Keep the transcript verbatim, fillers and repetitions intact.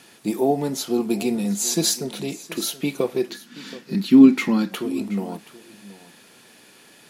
The omens will begin insistently to speak of it, and you will try to ignore it.